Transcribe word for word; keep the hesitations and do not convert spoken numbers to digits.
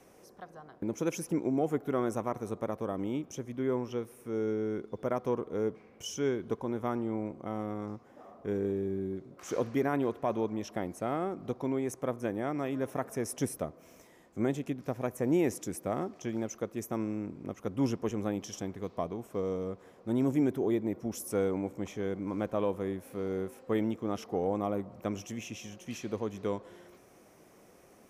sprawdzane? No przede wszystkim umowy, które mamy zawarte z operatorami, przewidują, że w, operator przy dokonywaniu, przy odbieraniu odpadu od mieszkańca dokonuje sprawdzenia, na ile frakcja jest czysta. W momencie, kiedy ta frakcja nie jest czysta, czyli na przykład jest tam na przykład duży poziom zanieczyszczeń tych odpadów, no nie mówimy tu o jednej puszce, umówmy się, metalowej w, w pojemniku na szkło, no ale tam rzeczywiście, rzeczywiście dochodzi do